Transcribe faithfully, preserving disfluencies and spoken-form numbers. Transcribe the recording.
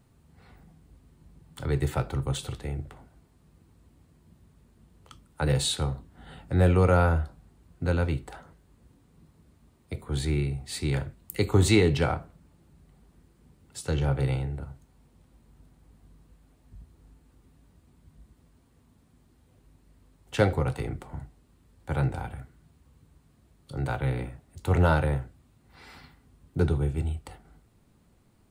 Avete fatto il vostro tempo. Adesso è nell'ora della vita. E così sia. E così è già. Sta già avvenendo. C'è ancora tempo per andare. Andare e tornare da dove venite.